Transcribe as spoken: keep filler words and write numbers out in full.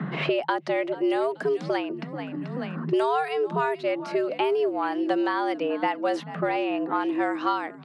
He uttered no complaint, nor imparted to anyone the malady that was preying on her heart.